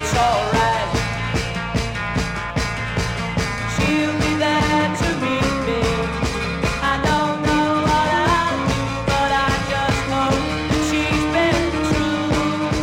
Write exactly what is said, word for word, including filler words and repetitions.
It's alright. She'll be there to meet me. I don't know what I'll do, but I just hope she's been true.